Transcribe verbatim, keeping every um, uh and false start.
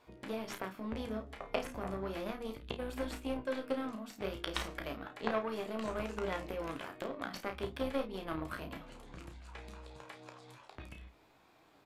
ya está fundido, es cuando voy a añadir los doscientos gramos de queso crema y lo voy a remover durante un rato hasta que quede bien homogéneo.